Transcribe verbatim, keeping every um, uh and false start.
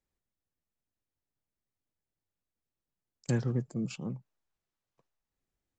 حلو جدا، مش عارف.